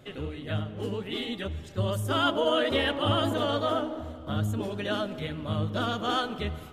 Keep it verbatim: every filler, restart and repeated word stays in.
Я увидел, что с собой не позвала, а смуглянки, молдаванки